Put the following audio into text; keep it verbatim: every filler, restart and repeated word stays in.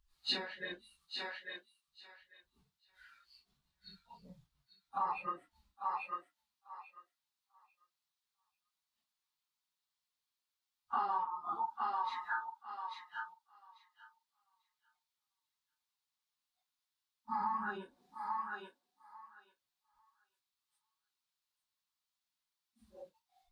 就是就是就是啊啊啊啊啊啊！